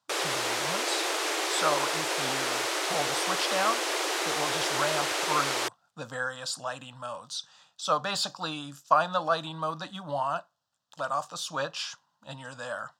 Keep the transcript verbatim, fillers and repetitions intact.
to the wavelengths. So if you hold the switch down, it will just ramp through the various lighting modes. So basically, find the lighting mode that you want, let off the switch, and you're there.